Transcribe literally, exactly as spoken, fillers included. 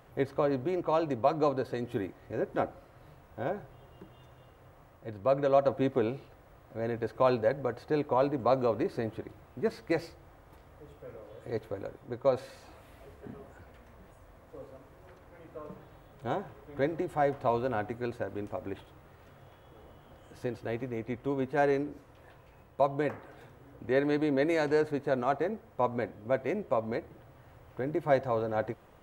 It's called, it's been called the bug of the century, is it not? Huh? It's bugged a lot of people when it is called that, but still called the bug of the century. Just guess. H. pylori. Because huh? twenty-five thousand articles have been published since nineteen eighty-two, which are in PubMed. There may be many others which are not in PubMed, but in PubMed, twenty-five thousand articles.